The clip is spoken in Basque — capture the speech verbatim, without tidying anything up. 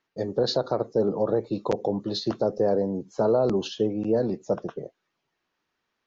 Enpresa-kartel horrekiko konplizitatearen itzala luzeegia litzateke.